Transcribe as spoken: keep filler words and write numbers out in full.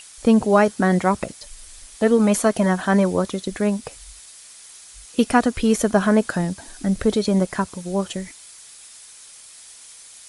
Think white man drop it. Little Missa can have honey water to drink. He cut a piece of the honeycomb and put it in the cup of water.